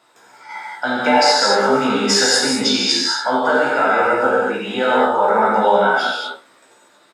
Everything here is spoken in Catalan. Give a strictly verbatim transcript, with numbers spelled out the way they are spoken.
En cas que la família s'extingís, el territori repartiria la corna de l'onàs.